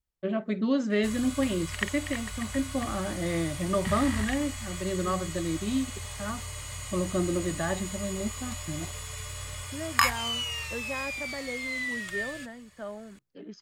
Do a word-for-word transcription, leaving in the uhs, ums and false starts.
Eu já fui duas vezes e não conheço, porque sempre eles estão sempre ah, é, renovando, né? Abrindo novas galerias e tal, colocando novidade, então é muito bacana. Legal. Eu já trabalhei em um museu, né? Então eles